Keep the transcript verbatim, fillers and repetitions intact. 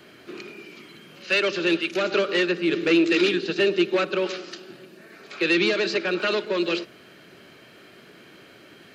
cero coma sesenta y cuatro, es decir, veinte mil sesenta y cuatro, que debía haberse cantado con dos...